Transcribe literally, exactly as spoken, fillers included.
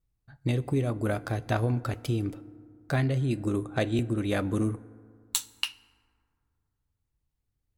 n'erikwiragura kataho omu katimba kandi ahaiguru hariyo eiguru rya bururu.